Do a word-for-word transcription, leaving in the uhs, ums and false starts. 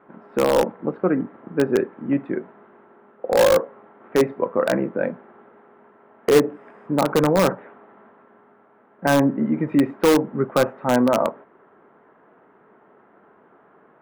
So let's go to visit YouTube or Facebook or anything. It's not going to work. And you can see it still requests timeout.